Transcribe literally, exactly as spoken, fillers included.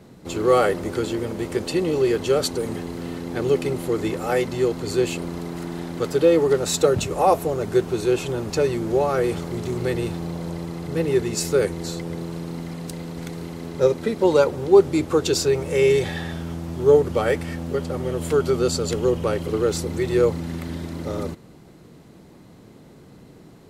You're right, because you're going to be continually adjusting and looking for the ideal position. But today we're going to start you off on a good position and tell you why we do many, many of these things. Now, the people that would be purchasing a road bike, which I'm going to refer to this as a road bike for the rest of the video, uh,